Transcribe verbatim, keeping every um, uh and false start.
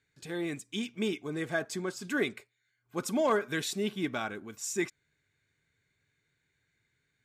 vegetarians eat meat when they've had too much to drink. What's more, they're sneaky about it with six